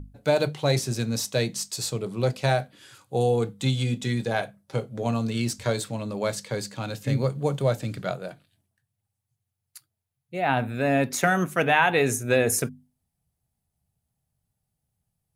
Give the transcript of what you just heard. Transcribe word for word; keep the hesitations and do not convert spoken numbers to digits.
better places in the States to sort of look at? Or do you do that, put one on the East Coast, one on the West Coast kind of thing? What, what do I think about that? Yeah, the term for that is the